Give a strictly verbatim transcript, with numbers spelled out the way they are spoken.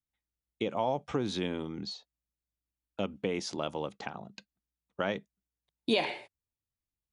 it all presumes a base level of talent, right? Yeah.